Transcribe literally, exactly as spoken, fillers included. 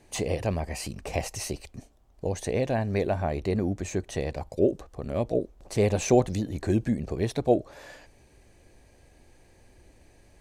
teatermagasin Kastesigten. Vores teateranmelder har i denne uge besøgt Teater Grob på Nørrebro, Teater Sort-Hvid i Kødbyen på Vesterbro,